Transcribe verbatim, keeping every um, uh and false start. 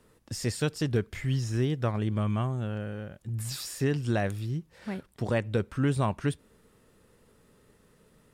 c'est ça, tu sais, de puiser dans les moments euh, difficiles de la vie oui. pour être de plus en plus